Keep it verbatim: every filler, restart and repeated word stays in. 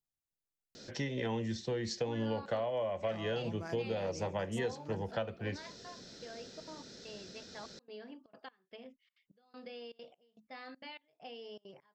Aqui onde estou, estão no local avaliando todas Vale, as vale. avarias No, provocadas por esse. una estación como eh, de Estados Unidos importantes donde están ver, eh,